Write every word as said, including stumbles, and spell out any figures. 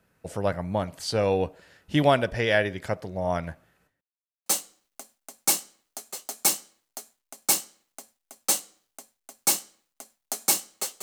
for like a month. So he wanted to pay Addie to cut the lawn.